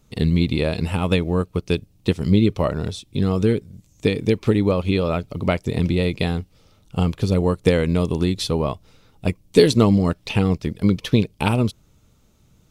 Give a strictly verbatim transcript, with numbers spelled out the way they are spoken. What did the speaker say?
and media and how they work with the different media partners, you know, they're they, they're pretty well heeled. I'll go back to the N B A again um, because I work there and know the league so well. Like, there's no more talented. I mean, between Adams